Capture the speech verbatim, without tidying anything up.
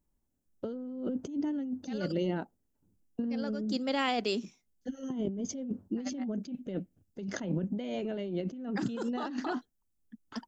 เออที่น่ารังเกีงั้นเรายจเลยอ่ะเอองั้นเราก็กินไม่ได้อะดิใช่ไม่ใช่ไม่ใช่มดที่แบบเป็นไข่มดแดงอะไรอย่างเงี้ยที่เรากินนะ